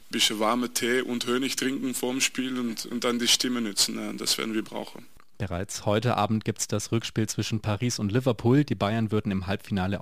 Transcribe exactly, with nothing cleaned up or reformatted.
ein bisschen warme Tee und Honig trinken vorm Spiel und, und dann die Stimme nützen. Ja, das werden wir brauchen. Bereits heute Abend gibt es das Rückspiel zwischen Paris und Liverpool. Die Bayern würden im Halbfinale